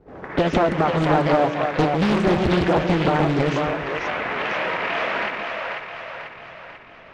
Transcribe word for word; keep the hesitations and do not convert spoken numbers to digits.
Deshalb machen wir der Wiese fliegt auf den Beinen ist.